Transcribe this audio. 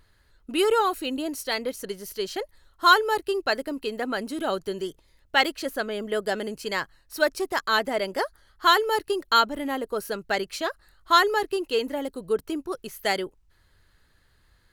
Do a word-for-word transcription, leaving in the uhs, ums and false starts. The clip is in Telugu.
Bureau of Indian standards registration, hallmarking పథకం కింద మంజూరు అవుతుంది. పరీక్ష సమయంలో గమనించిన స్వచ్ఛత ఆధారంగా హాల్మార్కింగ్ ఆభరణాల కోసం పరీక్ష, హాల్మార్కింగ్ కేంద్రాలకు గుర్తింపు ఇస్తారు.